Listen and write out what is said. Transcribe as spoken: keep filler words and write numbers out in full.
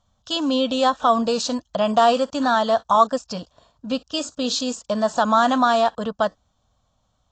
വിക്കി media foundation രണ്ടായിരത്തിനാല് ഓഗസ്റ്റിൽ വിക്കി species എന്ന സമാനമായ ഒരു പദ്ധതി